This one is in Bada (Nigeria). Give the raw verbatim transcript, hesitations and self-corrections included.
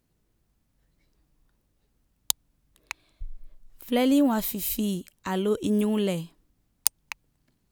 Fleli wafifi alo inyung le.